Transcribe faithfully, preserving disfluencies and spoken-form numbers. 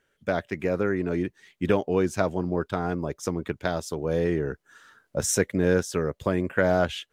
back together. You know, you, you don't always have one more time, like someone could pass away or a sickness or a plane crash.